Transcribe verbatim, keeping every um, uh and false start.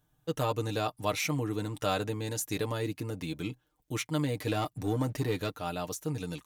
താപനില വർഷം മുഴുവനും താരതമ്യേന സ്ഥിരമായിരിക്കുന്ന ദ്വീപിൽ ഉഷ്ണമേഖലാ ഭൂമധ്യരേഖാ കാലാവസ്ഥ നിലനിൽക്കുന്നു.